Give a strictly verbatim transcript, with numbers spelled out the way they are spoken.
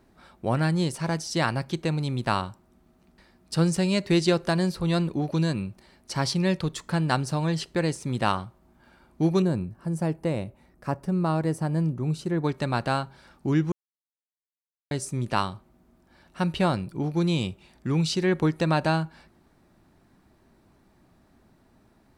원한이 사라지지 않았기 때문입니다. 전생에 돼지였다는 소년 우구는 자신을 도축한 남성을 식별했습니다. 우구는 한 살 때 같은 마을에 사는 룽씨를 볼 때마다 울부짖었습니다. 한편 우군이 룽씨를 볼 때마다